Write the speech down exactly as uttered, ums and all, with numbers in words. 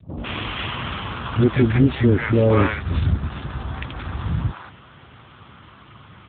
Это дичь шла.